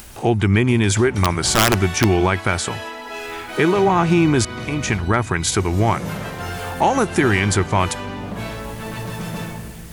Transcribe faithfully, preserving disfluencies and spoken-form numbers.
Old Dominion is written on the side of the jewel-like vessel. Elohim is an ancient reference to the One. All Ethereans are thought